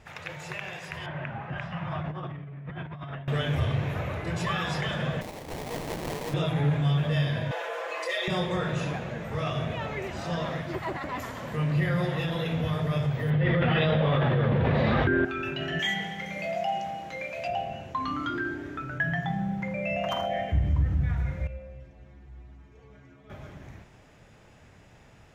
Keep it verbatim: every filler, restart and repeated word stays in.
Love you, Mom and Dad. Danielle Birch, Brooke, Sorry. From Carol, Emily, Barbara, your favorite I L R girls.